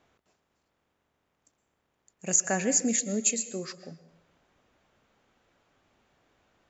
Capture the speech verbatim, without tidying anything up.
расскажи смешную частушку